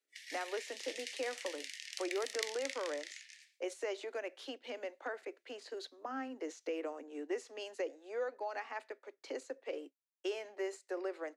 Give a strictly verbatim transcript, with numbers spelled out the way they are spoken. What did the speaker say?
Now listen to me carefully. For your deliverance, it says you're going to keep him in perfect peace whose mind is stayed on you. This means that you're going to have to participate in this deliverance.